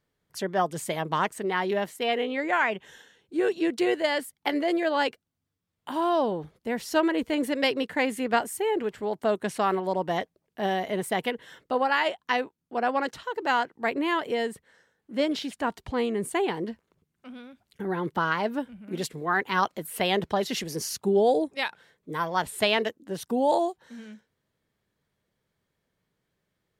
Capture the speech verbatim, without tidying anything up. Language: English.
or build a sandbox, and now you have sand in your yard. You you do this, and then you're like, oh, there's so many things that make me crazy about sand, which we'll focus on a little bit uh, in a second. But what I, I what I want to talk about right now is then she stopped playing in sand mm-hmm. around five. Mm-hmm. We just weren't out at sand places. She was in school. Yeah. Not a lot of sand at the school. Mm-hmm.